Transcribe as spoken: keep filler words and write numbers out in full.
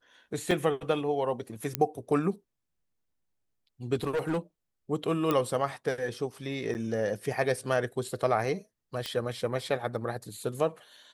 السيرفر ده اللي هو رابط الفيسبوك كله، بتروح له وتقول له لو سمحت شوف لي ال... في حاجه اسمها ريكوست طالعه اهي، ماشيه ماشيه ماشيه لحد ما راحت للسيرفر.